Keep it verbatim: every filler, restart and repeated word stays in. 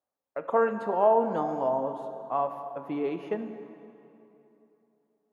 According to all known laws of aviation,